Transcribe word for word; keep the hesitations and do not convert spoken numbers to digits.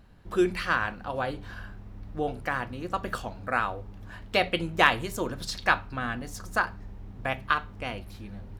พื้นฐานเอาไว้วงการนี้ต้องเป็นของเราแกเป็นใหญ่ที่สุดแล้วพอฉันกลับมาเนี่ยจะแบ็กอัพแกอีกทีนึง